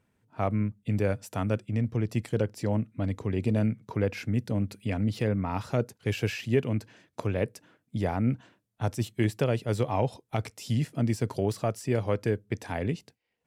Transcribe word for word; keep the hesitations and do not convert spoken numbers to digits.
haben in der Standard-Innenpolitik-Redaktion meine Kolleginnen Colette Schmidt und Jan-Michael Machert recherchiert. Und Colette, Jan, hat sich Österreich also auch aktiv an dieser Großrazzia heute beteiligt?